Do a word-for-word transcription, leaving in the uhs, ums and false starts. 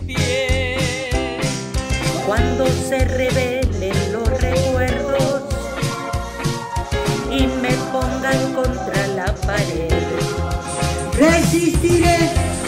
pie. Cuando se revelen los recuerdos y me pongan contra la pared, resistiré